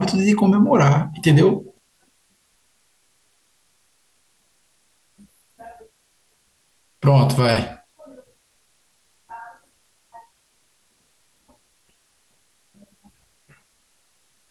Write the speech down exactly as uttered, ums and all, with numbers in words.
de comemorar, entendeu? Pronto, vai.